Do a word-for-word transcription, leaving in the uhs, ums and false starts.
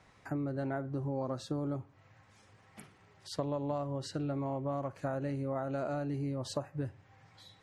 محمدا عبده ورسوله صلى الله وسلم وبارك عليه وعلى آله وصحبه